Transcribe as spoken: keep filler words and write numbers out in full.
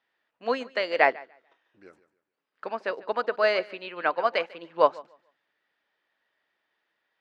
muy integral. Bien. ¿Cómo, se, ¿Cómo te puede definir uno? ¿Cómo te definís vos?